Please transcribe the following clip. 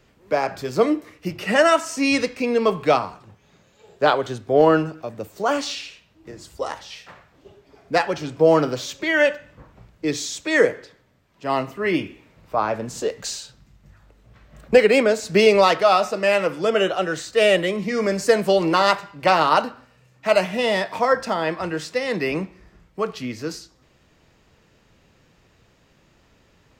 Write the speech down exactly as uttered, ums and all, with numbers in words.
baptism, he cannot see the kingdom of God. That which is born of the flesh is flesh. That which is born of the Spirit is spirit. John three, five and six. Nicodemus, being like us, a man of limited understanding, human, sinful, not God, had a ha- hard time understanding what Jesus